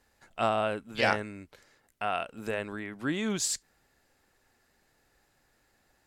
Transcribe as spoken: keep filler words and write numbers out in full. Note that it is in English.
uh, than yeah. uh, than Ryu. Ryu's